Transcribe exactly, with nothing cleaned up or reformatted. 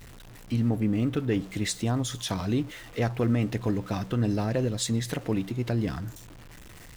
Il movimento dei Cristiano-Sociali è attualmente collocato nell'area della sinistra politica italiana.